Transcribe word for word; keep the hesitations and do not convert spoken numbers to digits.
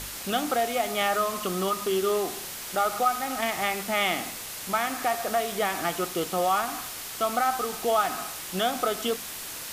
nâng bày riêng nhà rong chùm nôn phì ru đòi quan nâng ai an thà bán cách cái đây dạng ai chốt từ thoá xóm ra bưu quan nâng bày chụp